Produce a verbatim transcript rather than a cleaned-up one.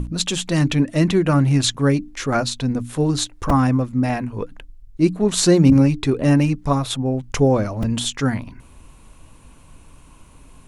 Mister Stanton entered on his great trust in the fullest prime of manhood, equal seemingly to any possible toil and strain.